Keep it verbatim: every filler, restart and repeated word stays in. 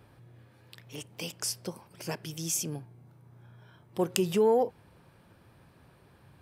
El texto, rapidísimo. Porque yo